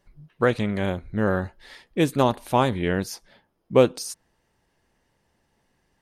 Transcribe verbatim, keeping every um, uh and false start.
breaking a mirror is not five years, but